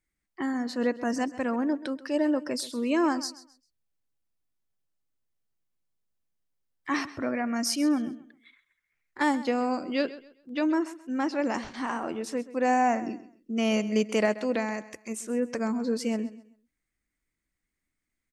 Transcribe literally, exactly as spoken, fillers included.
Ah, suele pasar, pero bueno, ¿tú qué era lo que estudiabas? Ah, programación. Ah, yo, yo, yo más, más relajado, yo soy pura de literatura, t- estudio trabajo social.